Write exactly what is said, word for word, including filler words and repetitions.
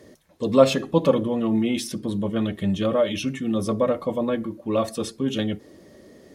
"Podlasiak potarł dłonią miejsce pozbawione kędziora i rzucił na zabarakowanego kulawca spojrzenie